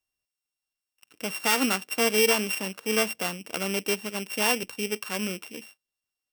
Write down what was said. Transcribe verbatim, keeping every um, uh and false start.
Das Fahren auf zwei Rädern ist ein cooler Stunt, aber mit Differentialgetriebe kaum möglich.